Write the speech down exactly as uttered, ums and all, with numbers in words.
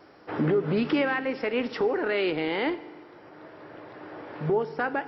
जो बीके वाले शरीर छोड़ रहे हैं वो सब